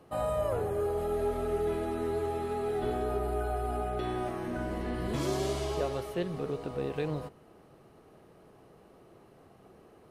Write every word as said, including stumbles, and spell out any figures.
Я Василь, беру тебе, Ірину.